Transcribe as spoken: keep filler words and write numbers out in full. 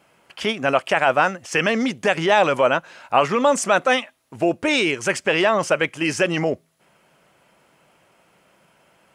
dans leur caravane, s'est même mis derrière le volant. Alors, je vous demande ce matin vos pires expériences avec les animaux.